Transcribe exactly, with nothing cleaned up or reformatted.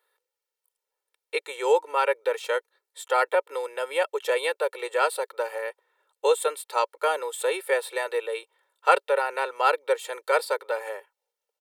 ਇੱਕ ਯੋਗ ਮਾਰਗਦਰਸ਼ਕ ਸਟਾਰਟਅੱਪ ਨੂੰ ਨਵੀਆਂ ਉਚਾਈਆਂ ਤੱਕ ਲਿਜਾ ਸਕਦਾ ਹੈ, ਉਹ ਸੰਸਥਾਪਕਾਂ ਨੂੰ ਸਹੀ ਫੈਸਲਿਆਂ ਦੇ ਲਈ ਹਰ ਤਰ੍ਹਾਂ ਨਾਲ ਮਾਰਗਦਰਸ਼ਨ ਕਰ ਸਕਦਾ ਹੈ।